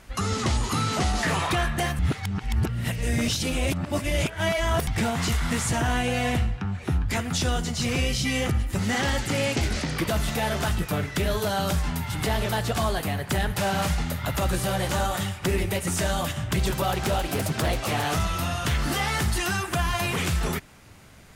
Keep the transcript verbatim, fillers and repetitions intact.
의식의 행복의 하여 거짓들 사이에 감춰진 진실 fanatic 끝없이 가로막혀버린 길로 심장에 맞춰 올라가는 템포 focus on it all 흐린 백색 속 비춰버린 거리에서 break out